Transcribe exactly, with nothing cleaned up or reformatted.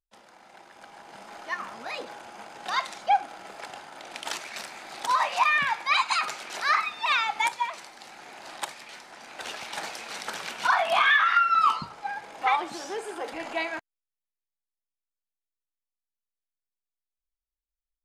Golly. Let's go. Oh, yeah, baby. Oh, yeah, baby. Oh, yeah. Oh, so this is a good game of